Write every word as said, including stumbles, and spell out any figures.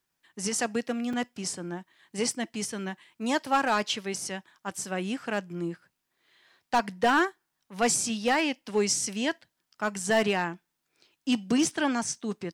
Здесь об этом не написано. Здесь написано: не отворачивайся от своих родных. Тогда воссияет твой свет, как заря, и быстро наступит